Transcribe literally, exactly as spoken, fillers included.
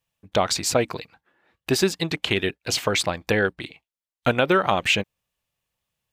doxycycline. This is indicated as first-line therapy. Another option